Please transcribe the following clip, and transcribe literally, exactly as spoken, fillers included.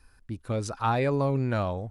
because I alone know